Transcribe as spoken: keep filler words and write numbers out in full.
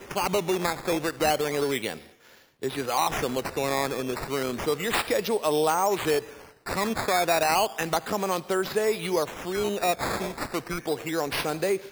probably my favorite gathering of the weekend. It's just awesome what's going on in this room. So if your schedule allows it, come try that out. And by coming on Thursday, you are freeing up seats for people here on Sunday